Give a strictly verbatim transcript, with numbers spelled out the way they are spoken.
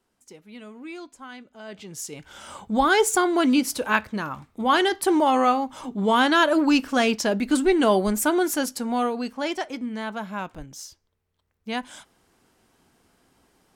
You know, real-time urgency. Why someone needs to act now? Why not tomorrow? Why not a week later? Because we know when someone says tomorrow, a week later, it never happens. Yeah.